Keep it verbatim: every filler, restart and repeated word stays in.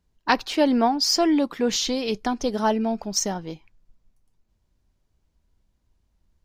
Actuellement, seul le clocher est intégralement conservé.